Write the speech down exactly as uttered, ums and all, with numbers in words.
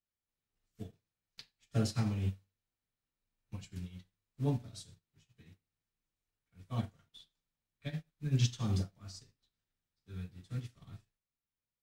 four, which tell us how many, how much we need for one person, which would be twenty-five grams. Okay, and then just times that by six. So we're going to do twenty-five